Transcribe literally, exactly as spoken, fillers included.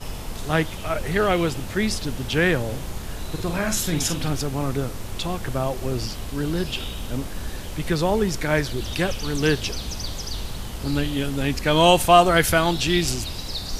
Like, uh, here I was the priest of the jail, but the last thing sometimes I wanted to talk about was religion. And because all these guys would get religion. And they, you know, they'd come, oh, Father, I found Jesus.